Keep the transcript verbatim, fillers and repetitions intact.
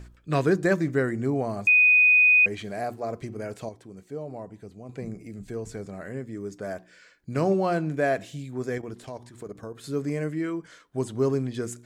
No, there's definitely very nuanced. As a lot of people that I talked to in the film are, because one thing even Phil says in our interview is that no one that he was able to talk to for the purposes of the interview was willing to just